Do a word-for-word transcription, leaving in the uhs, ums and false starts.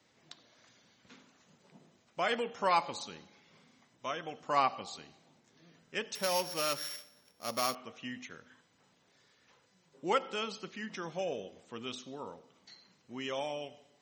Bible prophecy. Bible prophecy. It tells us about the future. What does the future hold for this world? We all